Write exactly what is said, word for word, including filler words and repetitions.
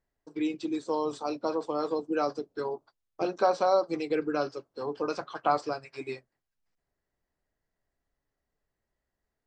Green chilli sauce, हल्का सा soya sauce भी डाल सकते हो, हल्का सा विनेगर भी डाल सकते हो थोड़ा सा खटास लाने के लिए।